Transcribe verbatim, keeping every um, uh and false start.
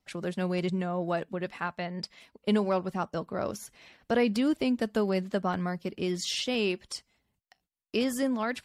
There's no way to know what would have happened in a world without Bill Gross. But I do think that the way that the bond market is shaped is in large